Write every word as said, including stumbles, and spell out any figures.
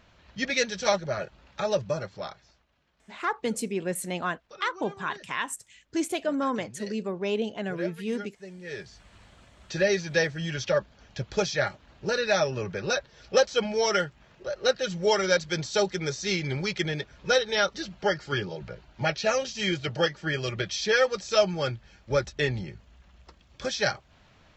You begin to talk about it. I love butterflies. Happen to be listening on Apple Podcast, please take a moment to leave a rating and a review. Your thing is, today's the day for you to start to push out. Let it out a little bit. Let let some water, let, let this water that's been soaking the seed and weakening it, let it now just break free a little bit. My challenge to you is to break free a little bit. Share with someone what's in you. Push out.